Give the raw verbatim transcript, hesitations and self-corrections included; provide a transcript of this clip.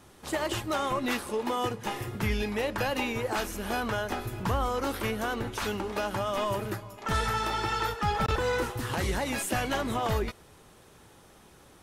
چشمانی خمار دل میبری از همه با رخی همچون بهار هی هی سنم های